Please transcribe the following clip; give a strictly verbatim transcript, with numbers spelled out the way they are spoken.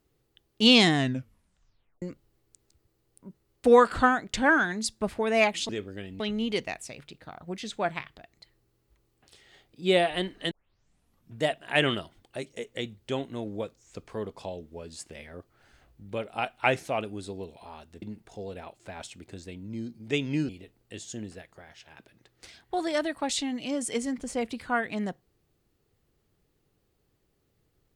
in four current turns before they actually they were gonna need- needed that safety car, which is what happened. Yeah, and, and that, I don't know. I, I, I don't know what the protocol was there, but I, I thought it was a little odd. They didn't pull it out faster because they knew they knew it as soon as that crash happened. Well, the other question is, isn't the safety car in the